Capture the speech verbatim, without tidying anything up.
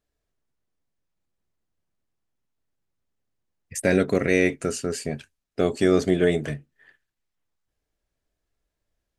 Está en lo correcto, socio. Tokio dos mil veinte.